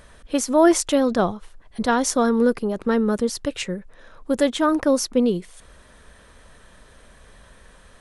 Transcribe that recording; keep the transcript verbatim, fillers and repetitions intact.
His voice trailed off, and I saw him looking at my mother's picture with the jonquils beneath.